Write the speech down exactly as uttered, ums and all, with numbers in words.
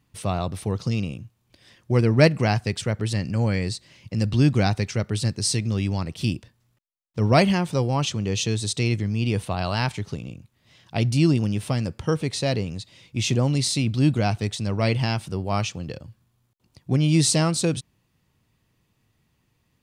file before cleaning, where the red graphics represent noise and the blue graphics represent the signal you want to keep. The right half of the wash window shows the state of your media file after cleaning. Ideally, when you find the perfect settings, you should only see blue graphics in the right half of the wash window. When you use SoundSoap's